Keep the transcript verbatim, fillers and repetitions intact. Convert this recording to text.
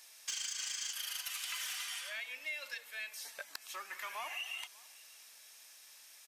Yeah, you nailed it, Vince. Starting to come up?